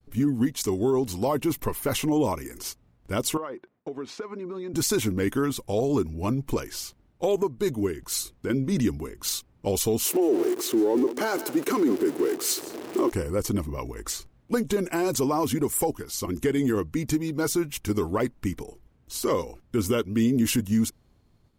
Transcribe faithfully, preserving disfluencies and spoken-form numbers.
you reach the world's largest professional audience. That's right. Over seventy million decision makers all in one place. All the big wigs, then medium wigs. Also small wigs who are on the path to becoming big wigs. Okay, that's enough about wigs. LinkedIn ads allows you to focus on getting your B two B message to the right people. So, does that mean you should use